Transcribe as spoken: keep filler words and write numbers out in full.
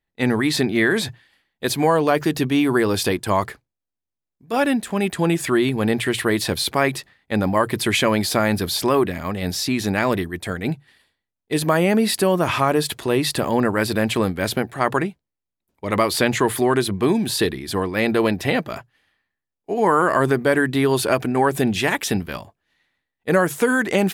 In recent years, it's more likely to be real estate talk. But in twenty twenty-three, when interest rates have spiked and the markets are showing signs of slowdown and seasonality returning, is Miami still the hottest place to own a residential investment property? What about Central Florida's boom cities, Orlando and Tampa? Or are the better deals up north in Jacksonville? In our third and